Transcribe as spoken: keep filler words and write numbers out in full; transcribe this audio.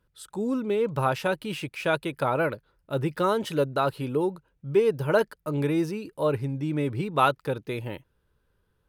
School में भाषा की शिक्षा के कारण अधिकांश लद्दाखी लोग बेधड़क अंग्रेज़ी और हिंदी में भी बात करते हैं।